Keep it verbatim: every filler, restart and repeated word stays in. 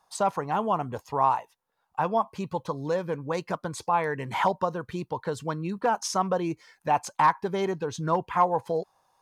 suffering. I want them to thrive. I want people to live and wake up inspired and help other people. Because when you've got somebody that's activated, there's no powerful